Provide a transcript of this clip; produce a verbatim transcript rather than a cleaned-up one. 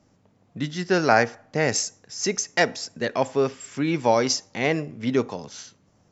Digital Life tests six apps that offer free voice and video calls